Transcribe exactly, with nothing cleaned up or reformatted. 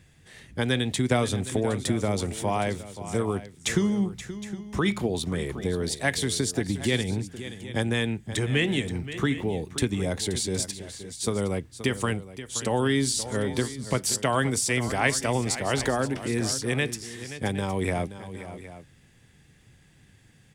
And then in two thousand four and two thousand five, there were two prequels made. There was Exorcist: The Beginning, and then Dominion prequel to The Exorcist. So they're like different stories, or diff- but starring the same guy. Stellan Skarsgård is in it, and now we have